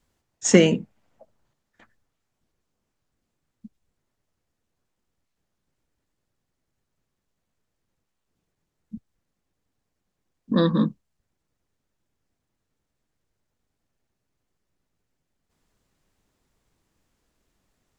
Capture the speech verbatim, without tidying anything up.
Sim. Uhum.